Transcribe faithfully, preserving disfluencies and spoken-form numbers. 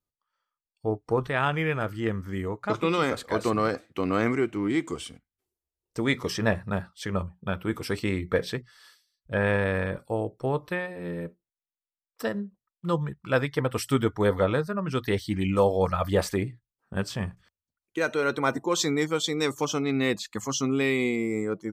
Οπότε αν είναι να βγει εμ δύο, κάπου το, Νοέ... το, Νοέ... το Νοέμβριο του είκοσι. Του είκοσι, ναι, ναι, συγγνώμη. Ναι, του είκοσι, όχι πέρσι. Ε, οπότε δεν νομι... δηλαδή και με το στούντιο που έβγαλε δεν νομίζω ότι έχει λόγο να βιαστεί, έτσι. Κοίτα, το ερωτηματικό συνήθως είναι εφόσον είναι έτσι και εφόσον λέει ότι